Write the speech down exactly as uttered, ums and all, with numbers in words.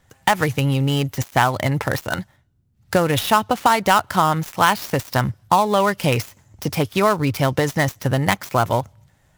Everything you need to sell in person. Go to shopify.com slash system, all lowercase, to take your retail business to the next level